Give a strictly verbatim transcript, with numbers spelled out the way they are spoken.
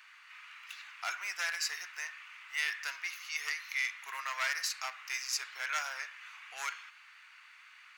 आलमी इदारे सेहत ने ये तंबीह की है कि कोरोना वायरस अब तेज़ी से फैल रहा है और